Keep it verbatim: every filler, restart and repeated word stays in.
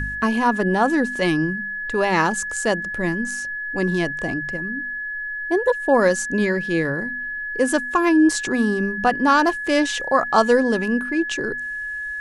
"I have another thing to ask," said the prince, when he had thanked him. "In the forest near here is a fine stream, but not a fish or other living creature.